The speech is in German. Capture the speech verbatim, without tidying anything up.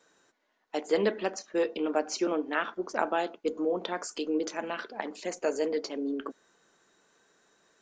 Als Sendeplatz für Innovation und Nachwuchsarbeit wird montags gegen Mitternacht ein fester Sendetermin geboten.